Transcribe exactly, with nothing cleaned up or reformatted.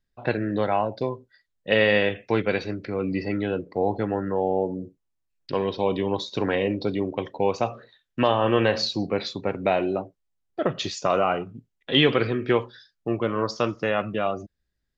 per Dorato e poi per esempio il disegno del Pokémon o non lo so, di uno strumento, di un qualcosa, ma non è super super bella. Però ci sta, dai. E io per esempio, comunque nonostante abbia